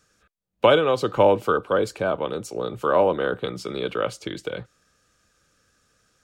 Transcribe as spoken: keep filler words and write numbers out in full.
Biden also called for a price cap on insulin for all Americans in the address Tuesday.